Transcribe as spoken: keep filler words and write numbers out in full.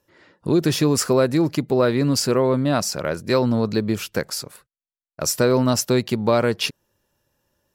Вытащил из холодилки половину сырого мяса, разделанного для бифштексов. Оставил на стойке бара ч...